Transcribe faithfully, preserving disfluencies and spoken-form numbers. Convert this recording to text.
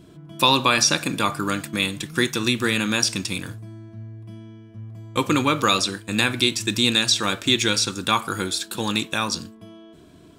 followed by a second Docker run command to create the LibreNMS container. Open a web browser and navigate to the D N S or I P address of the Docker host colon eight thousand.